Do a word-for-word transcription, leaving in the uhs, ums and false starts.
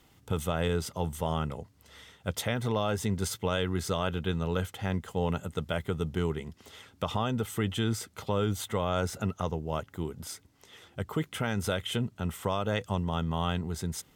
purveyors of vinyl. A tantalising display resided in the left-hand corner at the back of the building, behind the fridges, clothes dryers and other white goods. A quick transaction and Friday on my mind was in